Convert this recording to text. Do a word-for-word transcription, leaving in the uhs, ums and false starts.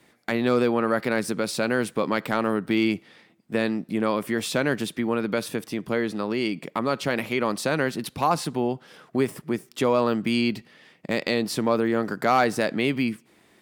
I know they want to recognize the best centers, but my counter would be, then, you know, if you're a center, just be one of the best fifteen players in the league. I'm not trying to hate on centers. It's possible with with Joel Embiid and, and some other younger guys that maybe